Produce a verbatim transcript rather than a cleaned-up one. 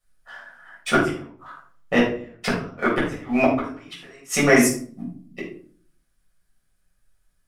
Tipo assim, é, eu pensei uma coisa bem diferente, sim, mas